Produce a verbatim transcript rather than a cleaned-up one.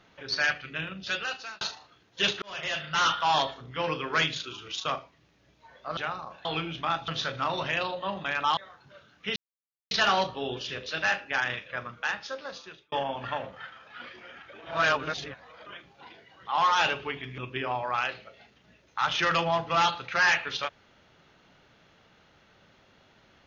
this afternoon. Said, let's just go ahead and knock off and go to the races or something. A job. I'll lose my job. Said, no, hell no, man. I'll... He said, oh, bullshit. Said, that guy ain't coming back. Said, let's just go on home. Well, let's see. All right, if we can, it'll be all right. But I sure don't want to go out the track or something.